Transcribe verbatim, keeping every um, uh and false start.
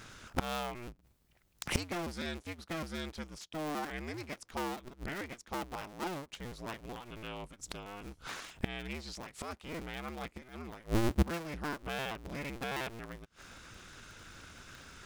Um, he goes in, Fuchs goes into the store, and then he gets called, Barry gets called by Roach, who's like wanting to know if it's done, and he's just like, fuck you, man, I'm like, I'm like really hurt bad, bleeding bad and everything.